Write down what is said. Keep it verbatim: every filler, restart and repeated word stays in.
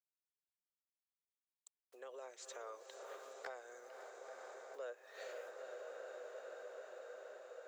No lies told. Uh, look.